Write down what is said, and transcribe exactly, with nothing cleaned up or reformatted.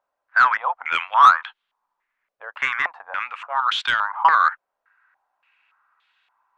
Now he opened them wide. There came into them the former staring horror.